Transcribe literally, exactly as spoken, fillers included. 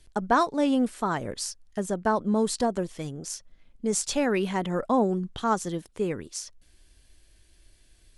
About laying fires, as about most other things, Miss Terry had her own positive theories.